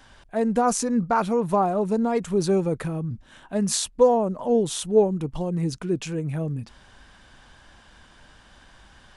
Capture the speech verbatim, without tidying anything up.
And thus in battle vile the knight was overcome, and spawn all swarmed upon his glittering helmet.